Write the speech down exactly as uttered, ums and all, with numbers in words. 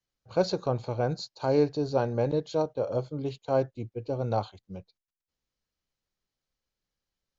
Pressekonferenz teilte sein Manager der Öffentlichkeit die bittere Nachricht mit.